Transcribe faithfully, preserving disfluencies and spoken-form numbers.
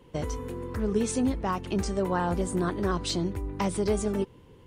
it. Releasing it back into the wild is not an option, as it is illegal.